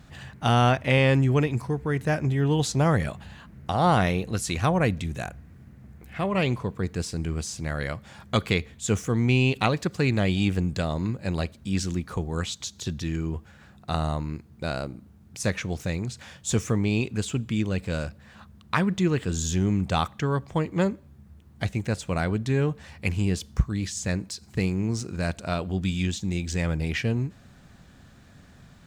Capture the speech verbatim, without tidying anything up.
Uh, and you want to incorporate that into your little scenario. I, let's see, how would I do that? How would I incorporate this into a scenario? Okay, so for me, I like to play naive and dumb and like easily coerced to do um, uh, sexual things. So for me, this would be like a, I would do like a Zoom doctor appointment. I think that's what I would do. And he has pre-sent things that uh, will be used in the examination.